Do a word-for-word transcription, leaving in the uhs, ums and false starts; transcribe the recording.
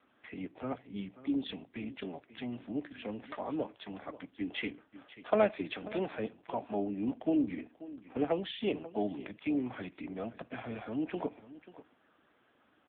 其他而變成被中國政府貼上反華政客嘅標籤。卡拉奇曾經係國務院官員，佢響私營部門嘅經驗係點樣？特別係響中國